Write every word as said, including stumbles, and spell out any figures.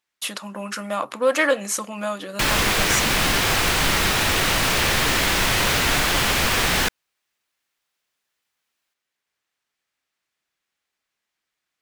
趋同中之妙。不过这个你似乎没有觉得它是可惜。